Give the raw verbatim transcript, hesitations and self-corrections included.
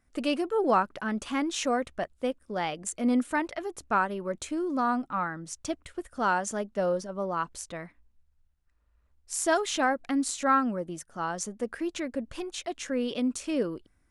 The Gigaboo walked on ten short but thick legs, and in front of its body were two long arms tipped with claws like those of a lobster. So sharp and strong were these claws that the creature could pinch a tree in two,